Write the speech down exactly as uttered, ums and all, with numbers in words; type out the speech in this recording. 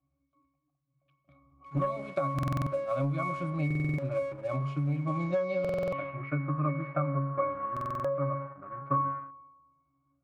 No mówi tak, ale mówię, ja muszę zmienić rzeczy, ja muszę zmienić, bo mi nie, nie muszę to zrobić tam, bo